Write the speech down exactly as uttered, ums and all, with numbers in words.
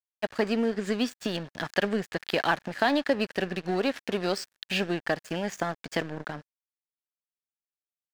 Необходимо их завести. Автор выставки «Арт-механика» Виктор Григорьев привез живые картины из Санкт-Петербурга.